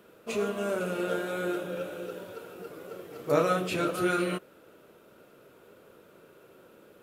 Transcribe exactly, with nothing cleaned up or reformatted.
Bereket'in